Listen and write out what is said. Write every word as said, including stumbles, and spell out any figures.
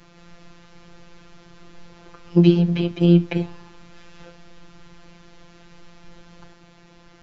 Би-би-би-би.